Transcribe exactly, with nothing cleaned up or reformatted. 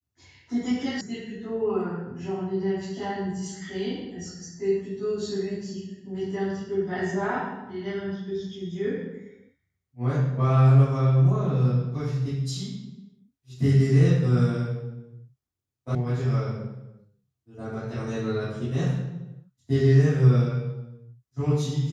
Tu étais quel? C'était plutôt, heu, genre l'élève calme, discret? Est-ce que c'était plutôt celui qui f mettait un petit peu le bazar? L'élève un petit peu studieux? Ouais, bah, alors, heu, moi, heu, quand j'étais petit, j'étais l'élève, heu, bah, on va dire, heu, de la maternelle à la primaire. J'étais l'élève, heu, gentil,